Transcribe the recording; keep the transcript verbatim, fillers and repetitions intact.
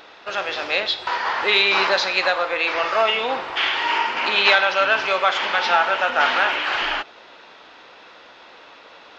a més a més, i de seguida va haver-hi bon rotllo, i aleshores jo vaig començar a retratar-la.